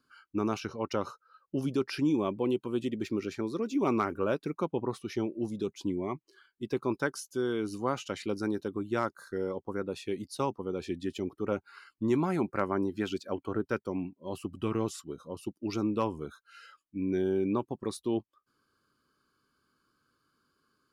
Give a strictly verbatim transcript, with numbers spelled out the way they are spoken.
na naszych oczach uwidoczniła, bo nie powiedzielibyśmy, że się zrodziła nagle, tylko po prostu się uwidoczniła i te konteksty, zwłaszcza śledzenie tego, jak opowiada się i co opowiada się dzieciom, które nie mają prawa nie wierzyć autorytetom osób dorosłych, osób urzędowych, no po prostu